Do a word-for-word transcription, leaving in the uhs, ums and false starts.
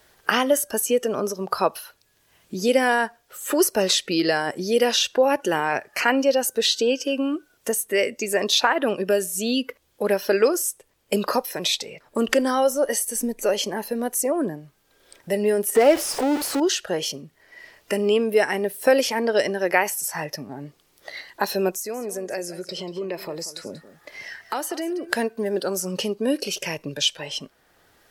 Alles passiert in unserem Kopf. Jeder Fußballspieler, jeder Sportler kann dir das bestätigen, dass der, diese Entscheidung über Sieg oder Verlust im Kopf entsteht. Und genauso ist es mit solchen Affirmationen. Wenn wir uns selbst gut zusprechen, dann nehmen wir eine völlig andere innere Geisteshaltung an. Affirmationen sind also wirklich ein wundervolles Tool. Außerdem könnten wir mit unserem Kind Möglichkeiten besprechen.